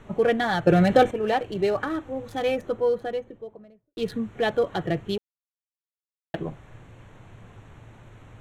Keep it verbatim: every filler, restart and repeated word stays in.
no ocurre nada, pero me meto al celular y veo, ah, puedo usar esto, puedo usar esto y puedo comer esto. Y es un plato atractivo.